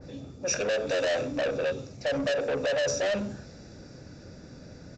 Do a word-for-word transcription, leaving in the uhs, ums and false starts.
مشکلات دارن، تنبل خورده هستن،